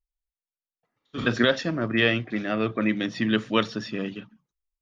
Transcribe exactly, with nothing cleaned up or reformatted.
Su desgracia me habría inclinado con invencible fuerza hacia ella.